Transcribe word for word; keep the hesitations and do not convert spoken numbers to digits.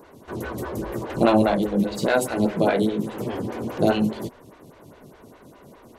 Anak-anak Indonesia sangat baik dan